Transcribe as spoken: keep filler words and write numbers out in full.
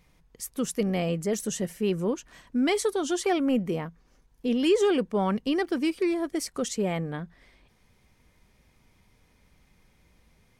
στους teenagers, στους εφήβους, μέσω των social media. Η Λίζο λοιπόν είναι από το δύο χιλιάδες είκοσι ένα.